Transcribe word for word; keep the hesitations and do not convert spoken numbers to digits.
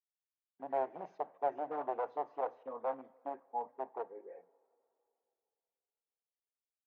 Il est vice-président de l'association d'amitié franco-coréenne.